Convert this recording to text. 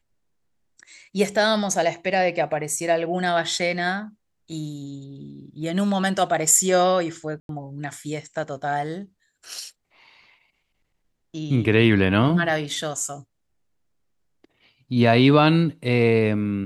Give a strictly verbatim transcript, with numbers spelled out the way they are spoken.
Y estábamos a la espera de que apareciera alguna ballena y, y en un momento apareció y fue como una fiesta total y Increíble, fue ¿no? maravilloso. Y ahí van.